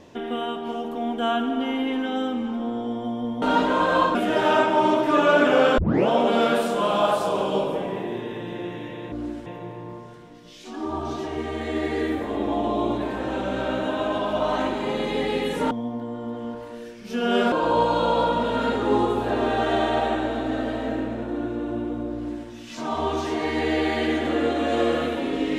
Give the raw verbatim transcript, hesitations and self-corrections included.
Pas pour condamner le monde, viens pour que le monde soit sauvé. Changez vos cœurs, croyez en monde. Je donne nouvelle. Changez de vie.